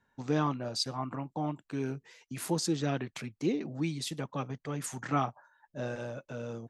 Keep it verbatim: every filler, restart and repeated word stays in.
gouvernes se rendront compte qu'il faut ce genre de traité, oui, je suis d'accord avec toi, il faudra euh, euh,